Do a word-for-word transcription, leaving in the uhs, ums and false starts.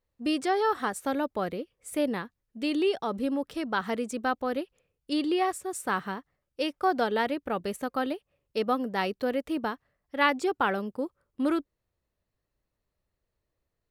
ବିଜୟ ହାସଲ ପରେ ସେନା ଦିଲ୍ଲୀ ଅଭିମୁଖେ ବାହାରିଯିବା ପରେ ଇଲିୟାସ ଶାହ ଏକଦଲାରେ ପ୍ରବେଶ କଲେ ଏବଂ ଦାୟିତ୍ୱରେ ଥିବା ରାଜ୍ୟପାଳଙ୍କୁ ମୃ